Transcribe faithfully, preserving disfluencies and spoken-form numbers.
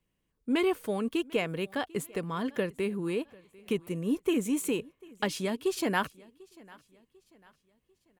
میرے فون کے کیمرے کا استعمال کرتے ہوئے کتنی تیزی سے اشیاء کی شناخت